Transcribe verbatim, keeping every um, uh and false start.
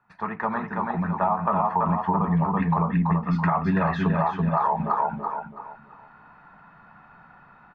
storicamente documentata la fornitura di una piccola pipetta tascabile ai soldati della Roma.